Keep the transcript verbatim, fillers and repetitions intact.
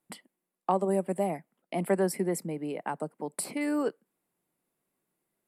all the way over there. And for those who this may be applicable to,